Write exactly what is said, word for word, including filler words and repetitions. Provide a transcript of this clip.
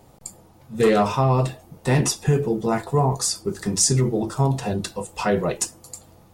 They are hard, dense purple-black rocks with considerable content of pyrite.